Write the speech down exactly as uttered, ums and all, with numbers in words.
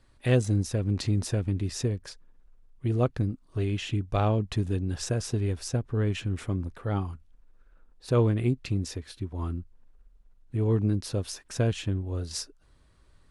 as in seventeen seventy-six. Reluctantly she bowed to the necessity of separation from the crown. So in eighteen sixty-one, the ordinance of succession was